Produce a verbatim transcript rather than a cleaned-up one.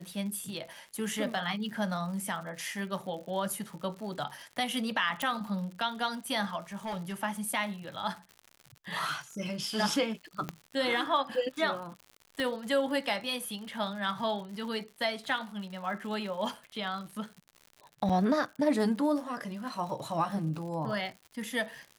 天气，就是本来你可能想着吃个火锅去徒个步的，但是你把帐篷刚刚建好之后，你就发现下雨了。哇塞，是这样，对，然后这样，对，我们就会改变行程，然后我们就会在帐篷里面玩桌游，这样子。哦，那那人多的话肯定会好好玩很多。对，就是